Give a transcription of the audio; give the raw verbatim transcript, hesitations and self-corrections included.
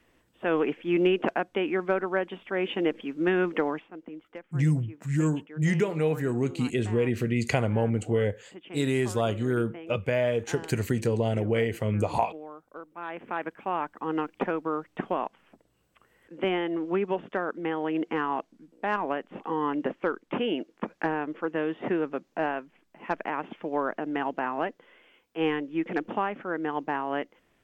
So if you need to update your voter registration, if you've moved or something's different, you you're you don't know if your rookie like is that, ready for these kind of moments where it is like you're anything. a bad trip um, to the free throw line away from the hot. Or, or by five o'clock on October twelfth. Then we will start mailing out ballots on the thirteenth um, for those who have uh, have asked for a mail ballot, and you can apply for a mail ballot